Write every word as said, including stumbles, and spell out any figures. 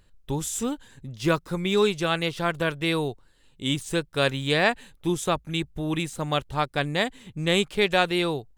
तुस जख्मी होई जाने शा डरदे ओ, इस करियै तुस अपनी पूरी समर्था कन्नै नेईं खेढा दे ओ।